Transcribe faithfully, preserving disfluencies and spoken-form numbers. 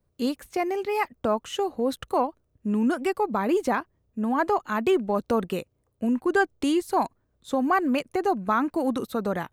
X channel ᱨᱮᱭᱟᱜ ᱴᱚᱠ show host ᱠᱚ ᱱᱩᱱᱟᱹᱜ ᱜᱮᱠᱚ ᱵᱟᱹᱲᱤᱡᱼᱟ ᱱᱚᱶᱟ ᱫᱚ ᱟᱹᱰᱤ ᱵᱚᱛᱚᱨ ᱜᱮ ᱾ ᱩᱱᱠᱩ ᱫᱚ ᱛᱤᱥ ᱦᱚᱸ ᱥᱚᱢᱟᱱ ᱢᱮᱫ ᱛᱮᱫᱚ ᱵᱟᱝ ᱠᱚ ᱩᱫᱩᱜ ᱥᱚᱫᱚᱨᱟ ᱾